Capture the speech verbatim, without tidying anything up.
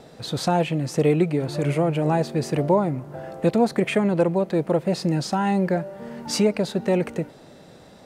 Su sąžinės, religijos ir žodžio laisvės ribojimu Lietuvos krikščionių darbuotojų profesinė sąjunga siekia sutelkti